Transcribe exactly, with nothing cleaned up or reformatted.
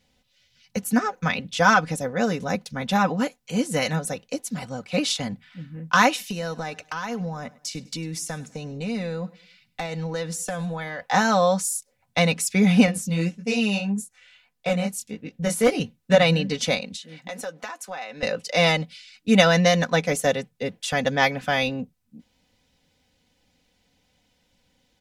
it's not my job because I really liked my job. What is it? And I was like, it's my location. Mm-hmm. I feel like I want to do something new and live somewhere else and experience new things. And it's the city that I need to change. Mm-hmm. And so that's why I moved. And, you know, and then, like I said, it, it shined a magnifying